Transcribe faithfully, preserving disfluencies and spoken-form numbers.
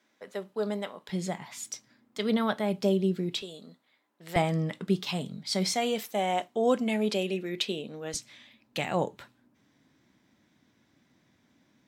the women that were possessed, do we know what their daily routine then became? So say if their ordinary daily routine was get up,